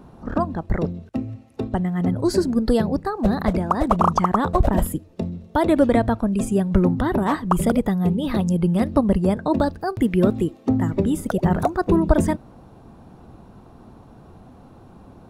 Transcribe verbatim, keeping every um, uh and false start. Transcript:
rongga perut. Penanganan usus buntu yang utama adalah dengan cara operasi. Pada beberapa kondisi yang belum parah bisa ditangani hanya dengan pemberian obat antibiotik, tapi sekitar empat puluh persen